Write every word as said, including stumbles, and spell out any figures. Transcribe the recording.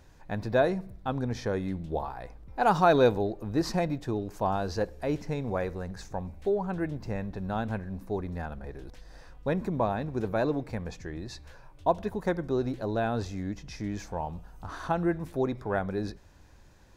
And today I'm going to show you why. At a high level, this handy tool fires at eighteen wavelengths from four hundred ten to nine hundred forty nanometers. When combined with available chemistries, optical capability allows you to choose from one hundred forty parameters.